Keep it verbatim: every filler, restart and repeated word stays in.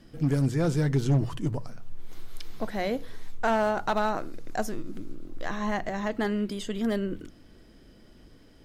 Die werden sehr, sehr gesucht, überall. Okay, äh, aber also erhalten dann die Studierenden